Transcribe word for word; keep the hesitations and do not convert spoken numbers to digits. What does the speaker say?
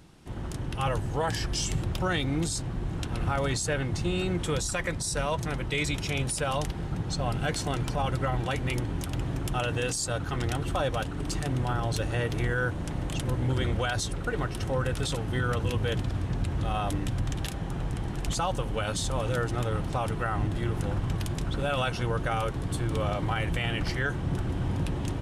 out of Rush Springs on Highway seventeen to a second cell, kind of a daisy chain cell. Saw an excellent cloud to ground lightning out of this uh, coming up. It's probably about ten miles ahead here. So we're moving west, pretty much toward it. This will veer a little bit um, south of west. Oh, there's another cloud to ground, beautiful. So that'll actually work out to uh, my advantage here.